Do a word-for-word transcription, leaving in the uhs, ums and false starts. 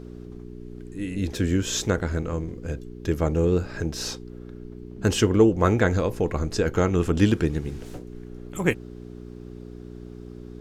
i interviews snakker han om, at det var noget, hans, hans psykolog mange gange havde opfordret ham til at gøre noget for lille Benjamin. Okay.